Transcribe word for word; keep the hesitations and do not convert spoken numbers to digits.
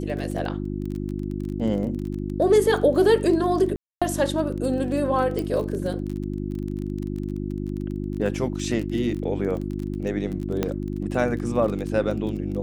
ile mesela. Hı. O mesela o kadar ünlü oldu ki, o kadar saçma bir ünlülüğü vardı ki o kızın. Ya çok şey iyi oluyor. Ne bileyim böyle bir tane de kız vardı mesela, ben de onun ünlü